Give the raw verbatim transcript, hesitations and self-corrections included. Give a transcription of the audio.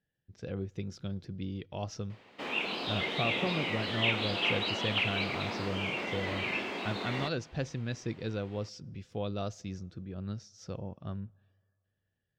So everything's going to be awesome. Uh, far from it right now, but at the same time, I'm, still to, I'm, I'm not as pessimistic as I was before last season, to be honest. So um,